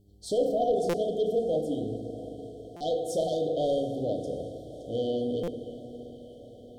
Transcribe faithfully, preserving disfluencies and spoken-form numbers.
So far, it's been a good football team outside of Delta. And